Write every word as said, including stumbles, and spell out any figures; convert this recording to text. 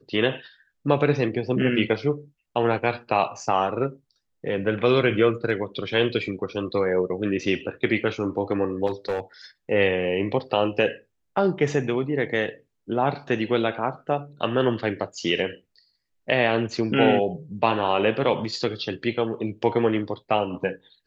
mattine, ma per esempio sempre Mm, Pikachu ha una carta S A R eh, del valore di oltre quattrocento cinquecento euro, quindi sì, perché Pikachu è un Pokémon molto eh, importante, anche se devo dire che l'arte di quella carta a me non fa impazzire. È anzi un mm, po' banale, però visto che c'è il, Pica- il Pokémon importante